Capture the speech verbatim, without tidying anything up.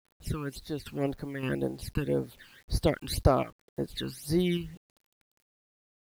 So it's just one command instead of start and stop. It's just Z